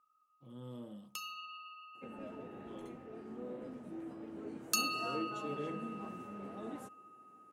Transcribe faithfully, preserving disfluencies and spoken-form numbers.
Ah.